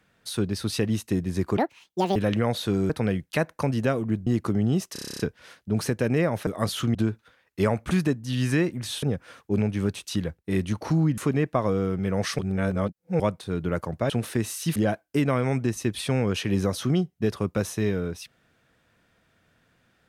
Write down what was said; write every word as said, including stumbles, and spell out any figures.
ceux des socialistes et des écolos. Il y avait... Et l'alliance, euh, en fait, on a eu quatre candidats au lieu de et communistes. Donc cette année, en fait, insoumis deux. Et en plus d'être divisé, il soigne au nom du vote utile. Et du coup, il fauné par euh, Mélenchon, la droite de la campagne. Ils ont fait six. Il y a énormément de déception chez les insoumis d'être passés. Euh,